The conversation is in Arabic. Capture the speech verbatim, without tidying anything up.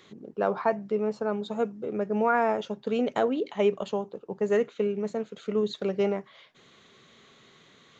لو حد مثلا مصاحب مجموعة شاطرين قوي هيبقى شاطر، وكذلك في ال- مثلا في الفلوس، في الغنى.